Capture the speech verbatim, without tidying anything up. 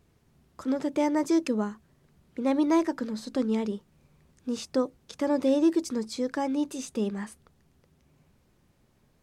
この竪穴住居は南内郭の外にあり、西と北の出入り口の中間に位置しています。